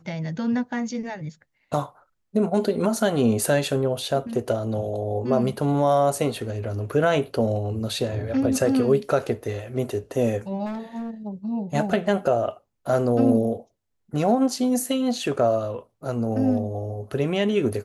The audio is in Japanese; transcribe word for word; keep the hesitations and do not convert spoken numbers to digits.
たいな、どんな感じなんですか？あ、でも本当にまさに最初におっしゃっうん、てた、あの、まあ、三うん、笘選手がいるあの、ブライトンの試合をやっぱりうん、最近追いうん。かけて見てて、おー、ほうほう。やっぱりなんか、あうん、の、日本人選手が、あうん、の、プレミアリーグで